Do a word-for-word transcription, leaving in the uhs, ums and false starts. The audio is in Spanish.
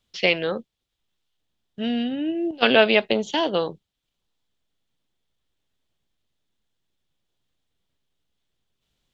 sé, ¿no? Mm, no lo había pensado.